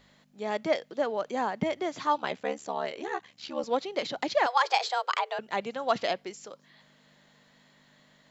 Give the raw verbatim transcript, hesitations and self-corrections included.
Yeah, that that was yeah, that that's how my friend saw it. Yeah, she was watching that show. Actually, I watched that show, but I don't I didn't watch the episode.